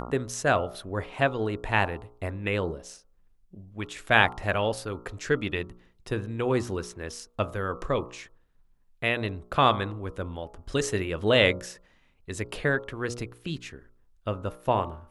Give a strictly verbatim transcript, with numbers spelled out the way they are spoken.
themselves were heavily padded and nailless, which fact had also contributed to the noiselessness of their approach, and in common with a multiplicity of legs, is a characteristic feature of the fauna.